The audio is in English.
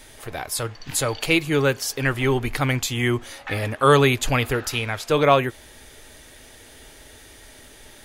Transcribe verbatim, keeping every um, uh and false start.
for that. So, so Kate Hewlett's interview will be coming to you in early twenty thirteen. I've still got all your